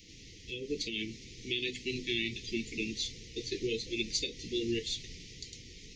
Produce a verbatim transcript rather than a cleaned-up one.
Over time, management gained confidence that it was an acceptable risk.